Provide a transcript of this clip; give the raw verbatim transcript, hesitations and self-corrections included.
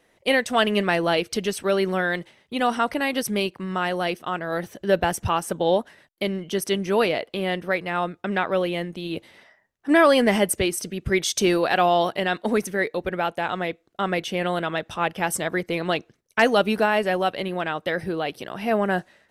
intertwining in my life to just really learn, you know, how can I just make my life on earth the best possible and just enjoy it. And right now I'm, I'm not really in the I'm not really in the headspace to be preached to at all. And I'm always very open about that on my on my channel and on my podcast and everything. I'm like, I love you guys. I love anyone out there who like, you know, hey, I want to